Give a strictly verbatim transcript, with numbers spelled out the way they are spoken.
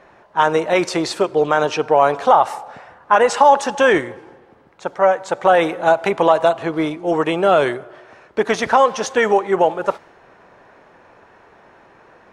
and the eighties football manager Brian Clough. And it's hard to do, to, pr- to play uh, people like that who we already know, because you can't just do what you want with the